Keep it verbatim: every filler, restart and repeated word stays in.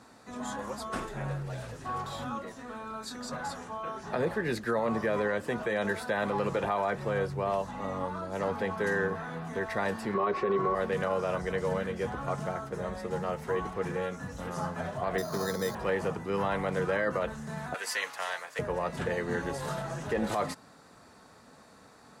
So what's been kind of like the key to success here? I think we're just growing together. I think they understand a little bit how I play as well. Um, I don't think they're they're trying too much anymore. They know that I'm going to go in and get the puck back for them, so they're not afraid to put it in. Um, obviously, we're going to make plays at the blue line when they're there, but at the same time, I think a lot today we were just getting pucks